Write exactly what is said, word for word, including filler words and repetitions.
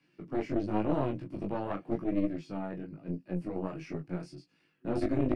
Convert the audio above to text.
the pressure is not on to put the ball out quickly to either side and, and, and throw a lot of short passes. That was a good indication.